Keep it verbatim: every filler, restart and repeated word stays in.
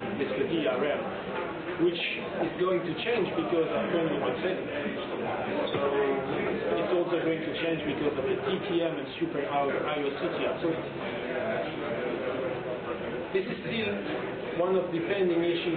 Mister D R M, which is going to change because of twenty-one settings. So it's also going to change because of the T T M and Super I O C T R. So this is still one of the pending issues